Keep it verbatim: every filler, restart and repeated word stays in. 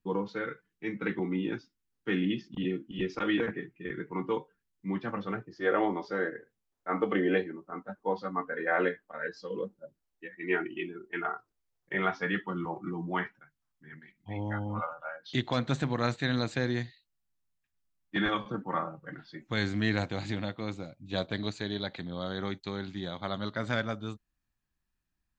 logró ser, entre comillas, feliz y, y esa vida que, que de pronto muchas personas quisiéramos, no sé, tanto privilegio, ¿no? Tantas cosas materiales para él solo, está- y es genial. Y en, el- en la, en la serie pues lo, lo muestra. Me, me, me encantó Oh, la verdad eso. ¿y cuántas temporadas tiene la serie? Tiene dos temporadas apenas, sí. Pues mira, te voy a decir una cosa, ya tengo serie la que me voy a ver hoy todo el día. Ojalá me alcance a ver las dos.